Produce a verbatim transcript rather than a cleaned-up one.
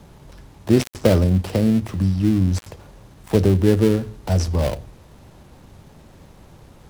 This spelling came to be used for the river as well.